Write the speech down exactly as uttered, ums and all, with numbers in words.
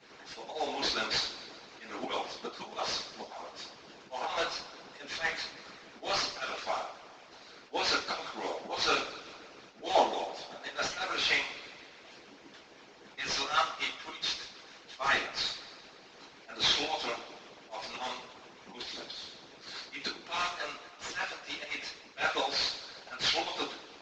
for all Muslims in the world. But who was Muhammad? Muhammad, in fact, was a pedophile, was a conqueror, was a warlord. And in establishing Islam, he preached violence and the slaughter of non-Muslims. He took part in seventy-eight battles and slaughtered